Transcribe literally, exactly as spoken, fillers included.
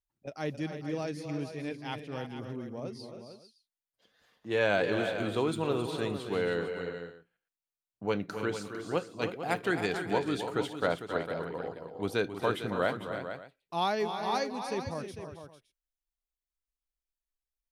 I didn't realize he was in it after I knew who he was. Yeah, it was it was always one of those things where when Chris, what like after this, what was Chris Pratt's breakout role? Was it Parks and Rec? I I would say Parks and Rec.